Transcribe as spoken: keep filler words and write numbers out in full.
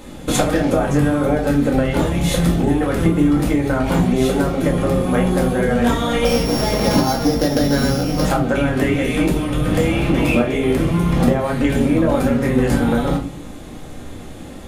ఎంతో ఆశ్చర్యంగా జరుగుతున్నాయి. దీన్ని బట్టి దేవుడికి నామం దేవుడి నామకి ఎంతో భయంకరం జరగాలని ఆత్మీయమైన సంతానానికి మరి దేవాదేవునికి నా వందలు తెలియజేస్తున్నాను.